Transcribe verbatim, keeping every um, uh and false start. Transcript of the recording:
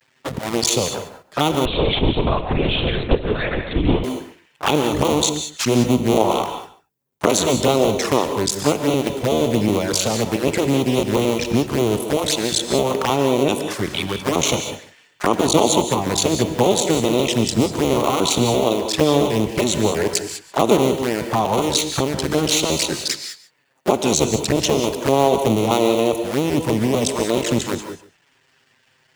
So, conversations about creation is presented to you. I'm your host, Jim Dubois. President Donald Trump is threatening to pull the U S out of the Intermediate Range Nuclear Forces, or I N F, treaty with Russia. Trump is also promising to bolster the nation's nuclear arsenal until, in his words, other nuclear powers come to their senses. What does a potential withdrawal from the I N F mean for U S relations with